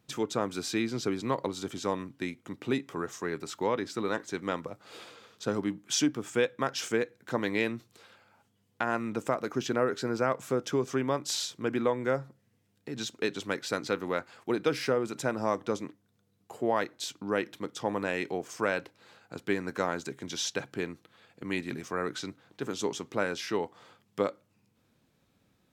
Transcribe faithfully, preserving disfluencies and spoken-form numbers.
four times a season, so he's not as if he's on the complete periphery of the squad. He's still an active member. So he'll be super fit, match fit, coming in. And the fact that Christian Eriksen is out for two or three months, maybe longer, it just it just makes sense everywhere. What it does show is that Ten Hag doesn't quite rate McTominay or Fred as being the guys that can just step in immediately for Eriksen. Different sorts of players, sure. But